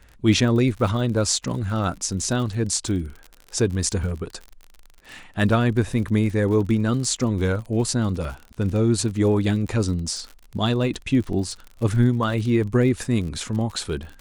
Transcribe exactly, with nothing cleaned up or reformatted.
"We shall leave behind us strong hearts and sound heads too," said Mister Herbert. "And I bethink me there will be none stronger or sounder than those of your young cousins, my late pupils, of whom I hear brave things from Oxford,